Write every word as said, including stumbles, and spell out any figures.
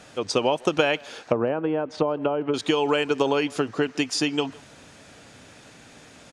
So off the back, around the outside, Nova's Girl ran to the lead from Cryptic Signal.